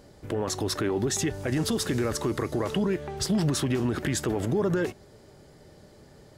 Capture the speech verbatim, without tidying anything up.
По Московской области, Одинцовской городской прокуратуры, службы судебных приставов города